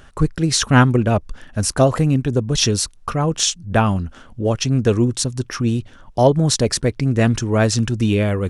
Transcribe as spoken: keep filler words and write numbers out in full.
quickly scrambled up and, skulking into the bushes, crouched down, watching the roots of the tree, almost expecting them to rise into the air